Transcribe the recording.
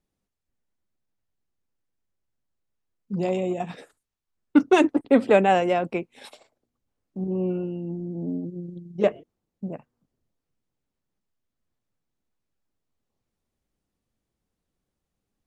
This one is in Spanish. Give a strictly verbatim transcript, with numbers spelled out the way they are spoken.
Ya, ya, ya. Triplo nada, ya, ok. Mm, ya, ya.